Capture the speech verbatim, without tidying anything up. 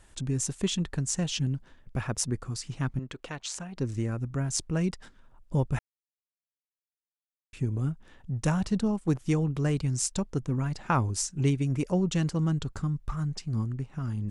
to be a sufficient concession, perhaps because he happened to catch sight of the other brass plate, or perhaps humour, darted off with the old lady and stopped at the right house, leaving the old gentleman to come panting on behind.